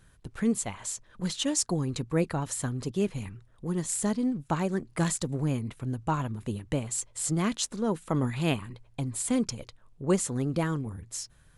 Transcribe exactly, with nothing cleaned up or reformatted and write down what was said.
The princess was just going to break off some to give him when a sudden violent gust of wind from the bottom of the abyss snatched the loaf from her hand and sent it whistling downwards.